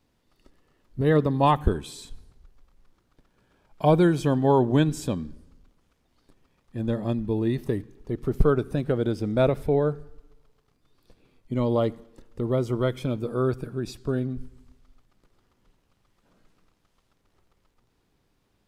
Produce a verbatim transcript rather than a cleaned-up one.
They are the mockers. Others are more winsome in their unbelief. They, they prefer to think of it as a metaphor. You know, like the resurrection of the earth every spring.